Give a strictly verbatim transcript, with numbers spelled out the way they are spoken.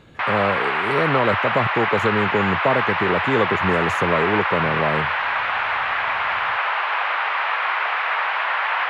En ole. Tapahtuuko se niin kuin parketilla kiillotusmielessä vai ulkona vai?